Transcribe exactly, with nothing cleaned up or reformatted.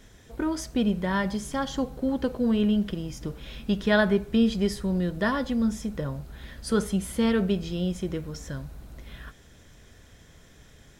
prosperidade se acha oculta com ele em Cristo e que ela depende de sua humildade e mansidão, sua sincera obediência e devoção.